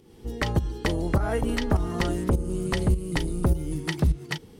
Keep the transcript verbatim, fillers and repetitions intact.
providing money.